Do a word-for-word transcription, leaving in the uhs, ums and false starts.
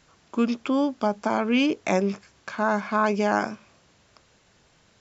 Guntur Batari and Cahaya